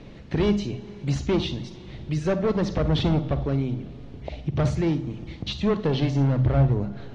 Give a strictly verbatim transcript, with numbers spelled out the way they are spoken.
Третье – беспечность, беззаботность по отношению к поклонению. И последнее, четвертое жизненное правило